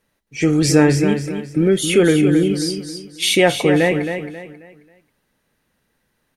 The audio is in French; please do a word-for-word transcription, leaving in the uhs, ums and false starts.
Je vous invite, monsieur le ministre, chers collègues